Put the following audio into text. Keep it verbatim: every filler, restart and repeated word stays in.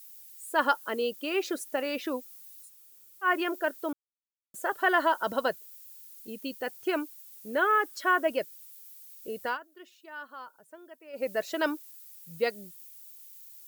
सः अनेकेषु स्तरेषु कार्यं कर्तुं असफलः अभवत् इति तथ्यं न आच्छादयत्। एतादृश्याः असङ्गतेः दर्शनं व्यग्